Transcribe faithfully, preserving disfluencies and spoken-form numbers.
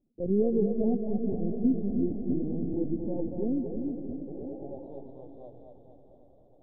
But whoever practices or teaches this command will be called blameless.